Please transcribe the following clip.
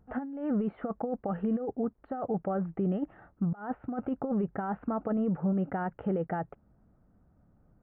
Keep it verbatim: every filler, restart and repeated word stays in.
समर्थनले विश्वको पहिलो उच्च उपज दिने बासमतीको विकासमा पनि भूमिका खेलेका थिए।